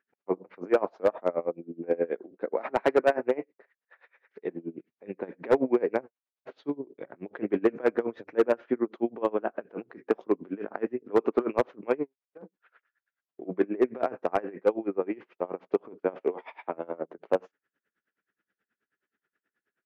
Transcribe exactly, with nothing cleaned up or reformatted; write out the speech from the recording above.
ف فظيعة بصراحة ال وك وأحلى حاجة بقى هناك ال أنت الجو نفسه يعني ممكن بالليل بقى الجو مش هتلاقي بقى في رطوبة لأ، أنت ممكن تخرج بالليل عادي، اللي هو أنت طول النهار في المَيّة وبالليل بقى أنت عادي الجو ظريف تعرف تخرج تعرف تروح تتفسح.